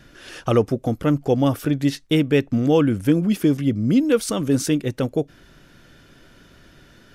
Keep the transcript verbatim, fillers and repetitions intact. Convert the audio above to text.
Alors pour comprendre comment Friedrich Ebert, mort le vingt-huit février mille neuf cent vingt-cinq, est encore